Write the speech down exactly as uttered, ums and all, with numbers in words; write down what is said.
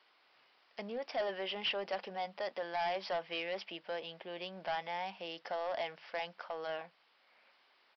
A new television show documented the lives of various people, including Bana Haykal and Frank Kohler.